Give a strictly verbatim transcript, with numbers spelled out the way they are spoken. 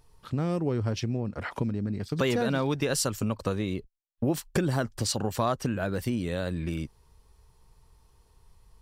خنار ويهاجمون الحكومة اليمنية. طيب أنا ودي أسأل في النقطة ذي، وفق كل هالتصرفات العبثية اللي